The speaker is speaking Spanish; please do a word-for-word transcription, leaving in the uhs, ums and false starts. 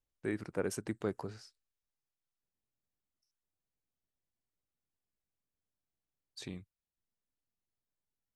de disfrutar este tipo de cosas. Sí.